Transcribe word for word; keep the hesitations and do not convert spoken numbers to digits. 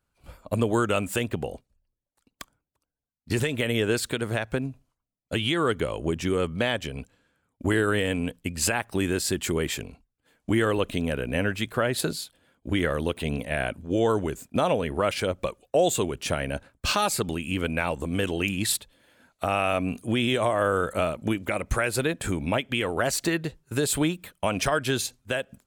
on the word unthinkable. Do you think any of this could have happened a year ago? Would you imagine we're in exactly this situation? We are looking at an energy crisis. We are looking at war with not only Russia, but also with China, possibly even now the Middle East. Um, we are uh, we've got a president who might be arrested this week on charges that